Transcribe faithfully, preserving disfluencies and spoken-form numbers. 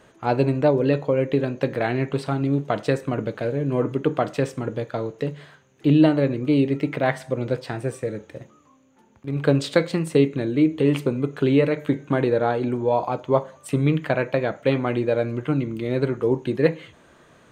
ಆದ್ದರಿಂದ ಒಳ್ಳೆ ಕ್ವಾಲಿಟಿ ಇರೋಂಥ ಗ್ರಾನೈಟು ಸಹ ನೀವು ಪರ್ಚೇಸ್ ಮಾಡಬೇಕಾದ್ರೆ ನೋಡಿಬಿಟ್ಟು ಪರ್ಚೇಸ್ ಮಾಡಬೇಕಾಗುತ್ತೆ. ಇಲ್ಲಾಂದರೆ ನಿಮಗೆ ಈ ರೀತಿ ಕ್ರ್ಯಾಕ್ಸ್ ಬರುವಂಥ ಚಾನ್ಸಸ್ ಇರುತ್ತೆ. ನಿಮ್ಮ ಕನ್ಸ್ಟ್ರಕ್ಷನ್ ಸೈಟ್ನಲ್ಲಿ ಟೈಲ್ಸ್ ಬಂದುಬಿಟ್ಟು ಕ್ಲಿಯರಾಗಿ ಫಿಟ್ ಮಾಡಿದಾರಾ ಇಲ್ವಾ ಅಥವಾ ಸಿಮೆಂಟ್ ಕರೆಕ್ಟಾಗಿ ಅಪ್ಲೈ ಮಾಡಿದಾರಾ ಅಂದ್ಬಿಟ್ಟು ನಿಮ್ಗೆ ಏನಾದರೂ ಡೌಟ್ ಇದ್ದರೆ